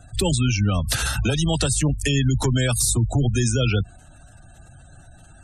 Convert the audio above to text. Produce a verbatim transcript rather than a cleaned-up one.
quatorze juin. L'alimentation et le commerce au cours des âges